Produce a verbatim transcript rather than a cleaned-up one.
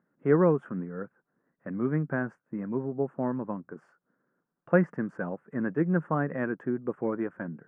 He arose from the earth, and moving past the immovable form of Uncas, placed himself in a dignified attitude before the offender.